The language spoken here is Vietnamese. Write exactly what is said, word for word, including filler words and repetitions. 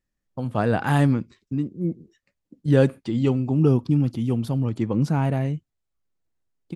Không phải là ai mà giờ chị dùng cũng được nhưng mà chị dùng xong rồi chị vẫn sai đây.